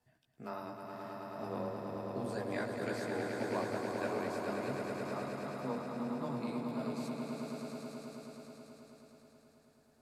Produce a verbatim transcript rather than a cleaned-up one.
na uh, územiach, ktoré sú ovládané teroristami. Ako mnohí